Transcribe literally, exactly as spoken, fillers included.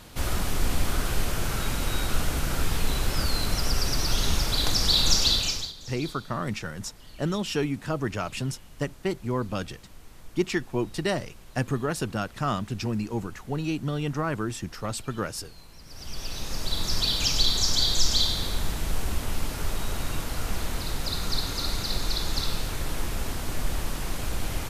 Pay for car insurance, and they'll show you coverage options that fit your budget. Get your quote today at Progressive dot com to join the over twenty-eight million drivers who trust Progressive.